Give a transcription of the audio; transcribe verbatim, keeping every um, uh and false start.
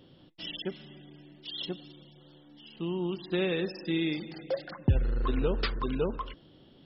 شب شب سوساسي در لو لو